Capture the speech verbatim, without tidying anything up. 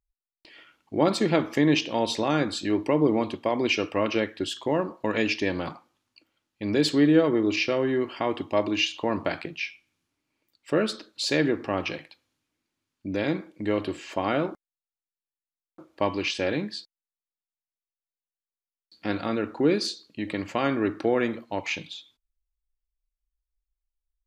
Once you have finished all slides, you will probably want to publish your project to SCORM or H T M L. In this video, we will show you how to publish SCORM package. First, save your project. Then go to File, Publish Settings, and under Quiz, you can find Reporting options.